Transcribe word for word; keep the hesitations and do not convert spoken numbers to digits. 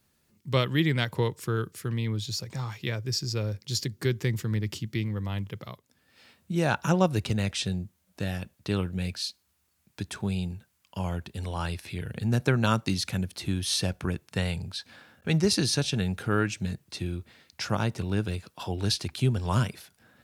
But reading that quote for, for me was just like, ah, oh, yeah, this is a just a good thing for me to keep being reminded about. Yeah, I love the connection that Dillard makes between art and life here, and that they're not these kind of two separate things. I mean, this is such an encouragement to try to live a holistic human life.